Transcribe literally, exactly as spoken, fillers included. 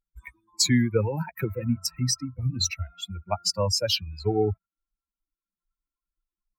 to the lack of any tasty bonus tracks from the Black Star sessions, or